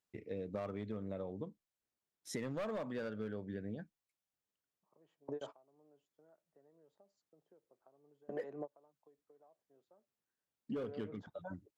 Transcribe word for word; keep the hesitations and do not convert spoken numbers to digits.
e, darbeyi de önler oldum. Senin var mı birader böyle hobilerin ya? Abi şimdi hanımın üstüne denemiyorsan sıkıntı yok. Bak hanımın üzerine elma falan koyup böyle atmıyorsan. Yok yok. yok.